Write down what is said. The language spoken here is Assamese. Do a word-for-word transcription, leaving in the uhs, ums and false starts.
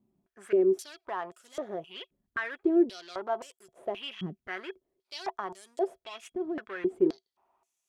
জেমছৰ প্ৰাণখোলা হাঁহি আৰু তেওঁৰ দলৰ বাবে উৎসাহী হাততালিত তেওঁৰ আনন্দ স্পষ্ট হৈ পৰিছিল।